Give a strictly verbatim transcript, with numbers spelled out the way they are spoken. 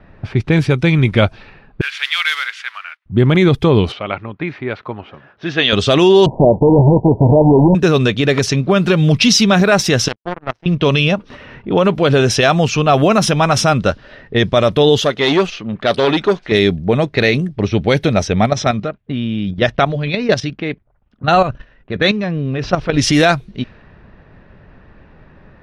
Asistencia técnica del señor Everest Semanal. Bienvenidos todos a las noticias como son. Sí, señor. Saludos a todos nuestros radioyentes donde quiera que se encuentren. Muchísimas gracias por la sintonía. Y bueno, pues les deseamos una buena Semana Santa eh, para todos aquellos católicos que, bueno, creen, por supuesto, en la Semana Santa y ya estamos en ella. Así que, nada, que tengan esa felicidad y